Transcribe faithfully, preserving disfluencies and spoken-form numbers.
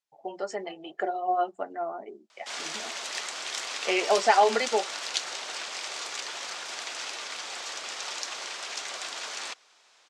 juntos en el micrófono y así, ¿no? Eh, o sea, hombre y mujer.